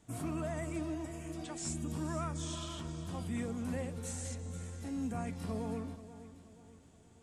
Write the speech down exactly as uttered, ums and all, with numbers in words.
Flame, just the brush of your lips, and I call